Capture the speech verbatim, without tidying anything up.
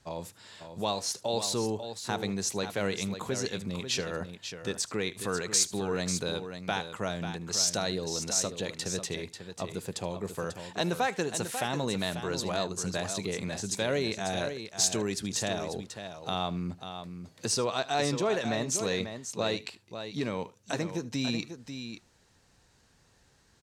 of, whilst also, also having this like very this, inquisitive, like, very nature, nature that's great that's for great exploring, for exploring the background, the background and the style and the, and the subjectivity, and the subjectivity of the photographer. Of the photographer. And the fact that it's, a, fact family that it's a family member as well that's investigating well, this. It's very, uh, very uh, stories we tell. Stories we tell. Um, um, so I, I enjoyed so it immensely. I enjoyed immensely. Like, like, you know, I think that the...